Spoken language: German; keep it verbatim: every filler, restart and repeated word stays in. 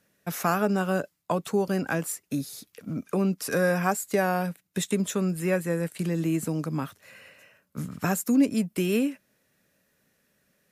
erfahrenere Autorin als ich und äh, hast ja bestimmt schon sehr, sehr, sehr viele Lesungen gemacht. Hast du eine Idee,